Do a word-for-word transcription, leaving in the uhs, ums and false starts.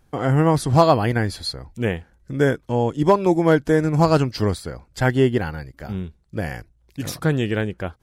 헬마우스 화가 많이 나 있었어요. 네. 근데 어, 이번 녹음할 때는 화가 좀 줄었어요. 자기 얘기를 안 하니까. 음. 네. 익숙한 어. 얘기를 하니까.